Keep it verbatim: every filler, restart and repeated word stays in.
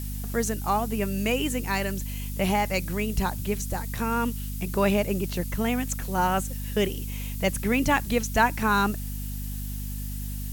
offers and all the amazing items they have at green top gifts dot com, and go ahead and get your Clarence Claus hoodie. That's green top gifts dot com.